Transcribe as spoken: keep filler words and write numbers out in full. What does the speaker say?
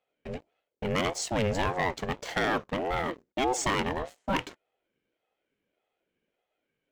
And then it swings over to the top and the inside of the foot.